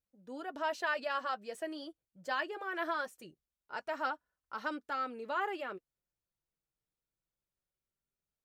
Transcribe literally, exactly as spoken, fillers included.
दूरभाषायाः व्यसनी जायमानः अस्ति, अतः अहं तां निवारयामि।